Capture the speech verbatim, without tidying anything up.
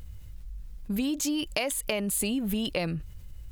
we G S N C we M